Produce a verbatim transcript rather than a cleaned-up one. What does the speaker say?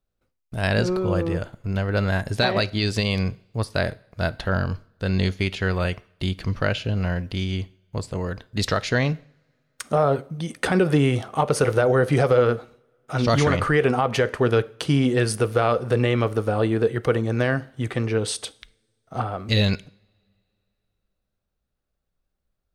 That is Ooh. a cool idea. I've never done that. Is that I, like using, what's that, that term? The new feature, like decompression or de, what's the word? Destructuring? Uh, kind of the opposite of that, where if you have a, a you want to create an object where the key is the val, the name of the value that you're putting in there, you can just... Um, in